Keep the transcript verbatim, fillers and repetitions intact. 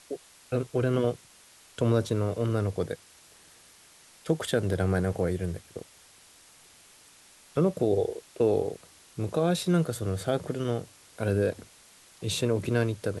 お俺の友達の女の子で、徳ちゃんって名前の子がいるんだけど、その子と、昔なんかそのサークルの、あれで、一緒に沖縄に行ったんだ